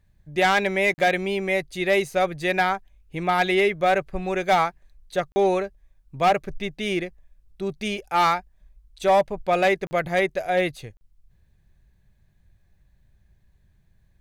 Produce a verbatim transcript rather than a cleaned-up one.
उद्यानमे गर्मीमे चिड़ैसभ जेना हिमालयी बर्फमुर्गा, चकोर, बर्फ तितिर, तूती आ चॉफ पलैत बढ़ैत अछि।